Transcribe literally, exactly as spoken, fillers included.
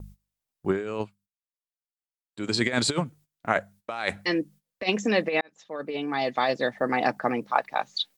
we'll do this again soon. All right. Bye. And thanks in advance for being my advisor for my upcoming podcast.